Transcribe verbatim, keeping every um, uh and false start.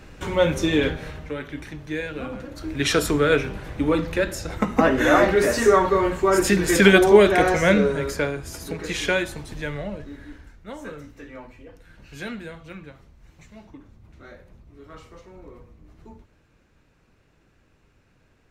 Tout-man, tu sais, genre avec le cri de guerre, euh, les chats sauvages, les Wildcats. Ah, il y a avec le style, encore une fois, le style, style rétro, rétro avec Catwoman, euh, avec sa, son petit chat et son petit diamant. Et... Non, euh, tenue en cuir. J'aime bien, j'aime bien. Franchement cool. Ouais, franchement. Euh...